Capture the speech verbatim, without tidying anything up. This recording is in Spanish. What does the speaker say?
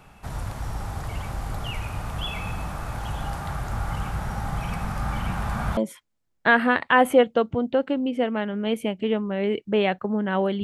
Ajá, a cierto punto que mis hermanos me decían que yo me ve- veía como una abuelita.